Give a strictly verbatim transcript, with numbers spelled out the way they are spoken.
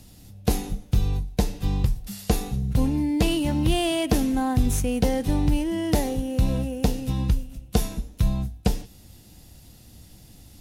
புண்ணியம் ஏதும் நான் செய்ததும் இல்லை.